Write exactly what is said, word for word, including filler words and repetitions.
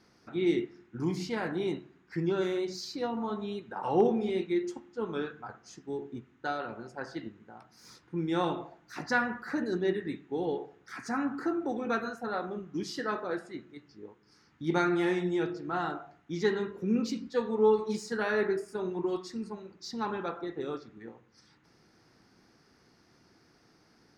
이 루시안인 그녀의 시어머니 나오미에게 초점을 맞추고 있다라는 사실입니다. 분명 가장 큰 은혜를 입고 가장 큰 복을 받은 사람은 루시라고 할 수 있겠지요. 이방 여인이었지만 이제는 공식적으로 이스라엘 백성으로 칭송, 칭함을 받게 되어지고요.